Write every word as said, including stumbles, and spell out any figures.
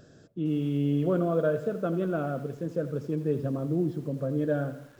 Y bueno, agradecer también la presencia del presidente de Yamandú y su compañera